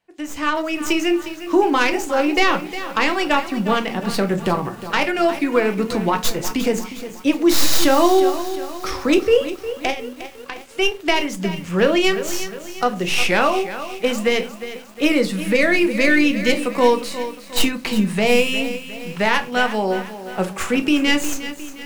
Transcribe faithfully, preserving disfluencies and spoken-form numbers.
This Halloween season, who am I to slow you down? I only got through one episode of Dahmer. I don't know if you were able to watch this because it was so creepy, and I think that is the brilliance of the show, is that it is very, very difficult to convey that level of creepiness